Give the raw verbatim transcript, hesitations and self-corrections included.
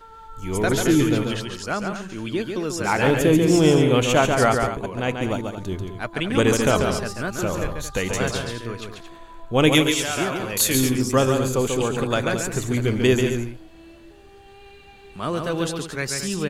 Старшая Юля вышла замуж и уехала за город. А при нем осталась одна старшая дочь. Want to give to the Brothers of Social Work Collective because we've been busy. Мало того, что красивая,